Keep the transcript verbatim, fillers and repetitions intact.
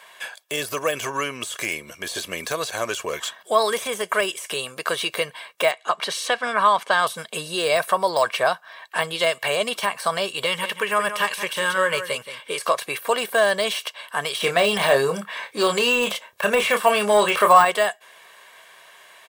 is the rent-a-room scheme. Missus Mean, tell us how this works. Well, this is a great scheme because you can get up to seven and a half thousand a year from a lodger, and you don't pay any tax on it. You don't have to put it on a tax return or anything. It's got to be fully furnished, and it's your main home. You'll need permission from your mortgage provider.